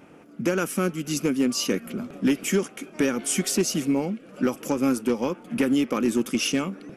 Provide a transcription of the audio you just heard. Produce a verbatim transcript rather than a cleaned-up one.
Dès la fin du dix-neuvième siècle, les Turcs perdent successivement leurs provinces d'Europe, gagnées par les Autrichiens,